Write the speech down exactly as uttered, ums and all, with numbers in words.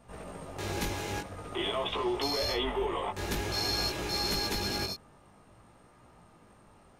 Il nostro U due è in volo.